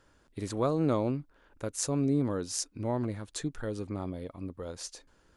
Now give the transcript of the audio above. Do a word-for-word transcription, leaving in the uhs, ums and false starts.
It is well known that some lemurs normally have two pairs of mammae on the breast.